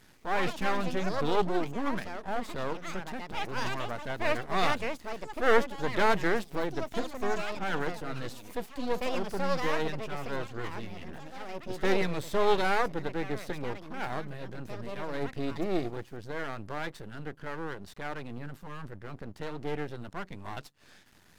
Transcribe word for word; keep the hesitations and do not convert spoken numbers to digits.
Why is challenging global warming also protected? We'll learn more about that later on. First, the Dodgers played the Pittsburgh Pirates on this fiftieth opening day in Chavez Ravine. The stadium was sold out, but the biggest single crowd may have been from the L A P D, which was there on bikes and undercover and scouting in uniform for drunken tailgaters in the parking lots.